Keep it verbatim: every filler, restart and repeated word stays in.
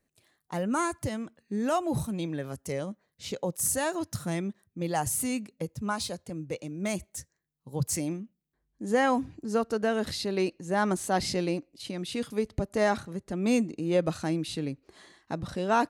על מה אתם לא מוכנים לוותר, שעוצר אתכם מלהשיג את מה שאתם באמת רוצים? זהו, זאת הדרך שלי, זה המסע שלי, שימשיך ויתפתח ותמיד יהיה בחיים שלי. הבחירה